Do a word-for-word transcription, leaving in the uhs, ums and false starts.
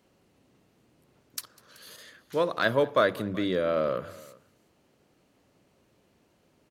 Well, I hope I can be uh